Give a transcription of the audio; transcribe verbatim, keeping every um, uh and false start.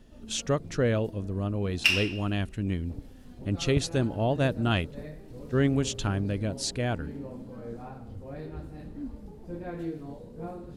struck trail of the runaways late one afternoon and chased them all that night, during which time they got scattered.